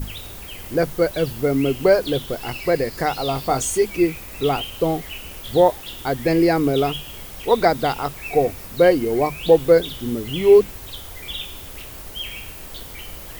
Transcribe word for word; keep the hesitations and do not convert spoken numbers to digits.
Le ƒe eve megbe le ƒe akpe ɖeka alafa asieke blaatɔ̃ vɔ adelia me la, wogada akɔ be yewoakpɔ be dumeviwo